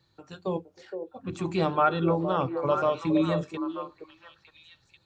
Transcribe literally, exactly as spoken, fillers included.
थे तो चूँकि हमारे लोग ना थोड़ा-सा सिविलियंस के